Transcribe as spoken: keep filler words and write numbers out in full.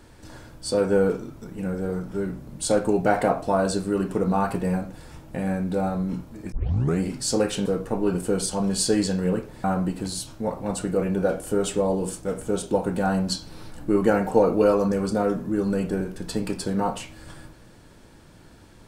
So the you know the the so-called backup players have really put a marker down, and um, the selection for probably the first time this season really, um, because once we got into that first roll of that first block of games, we were going quite well, and there was no real need to, to tinker too much.